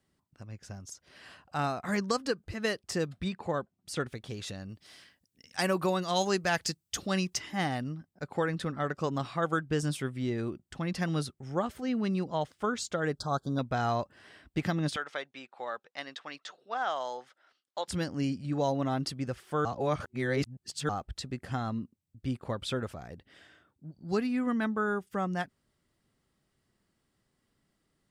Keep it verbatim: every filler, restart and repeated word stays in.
That makes sense. Uh, all right, I'd love to pivot to B Corp certification. I know going all the way back to twenty ten, according to an article in the Harvard Business Review, twenty ten was roughly when you all first started talking about becoming a certified B Corp. And in twenty twelve, ultimately, you all went on to be the first uh, to become B Corp certified. What do you remember from that?